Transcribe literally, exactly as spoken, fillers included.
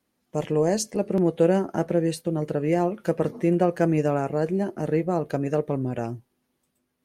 Per l'oest, la promotora ha previst un altre vial que partint del camí de la Ratlla arriba al camí del Palmerar.